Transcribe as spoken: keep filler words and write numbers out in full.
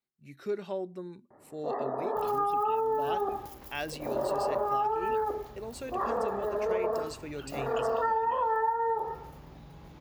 You could hold them for a week, but as you also said, Clarky, it also depends on what the trade does for your team as a whole.